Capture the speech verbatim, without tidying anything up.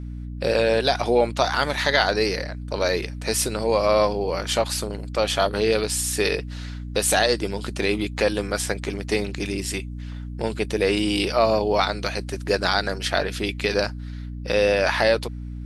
آه لا، هو مط- عامل حاجة عادية يعني طبيعية، تحس ان هو اه هو شخص من منطقة شعبية، بس بس عادي ممكن تلاقيه بيتكلم مثلا كلمتين انجليزي، ممكن تلاقيه اه هو عنده حتة جدعنة مش عارف ايه كده. آه حياته